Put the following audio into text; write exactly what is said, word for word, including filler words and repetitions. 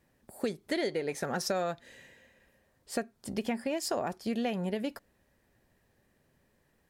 skiter i det liksom. Alltså, så att det kanske är så att ju längre vi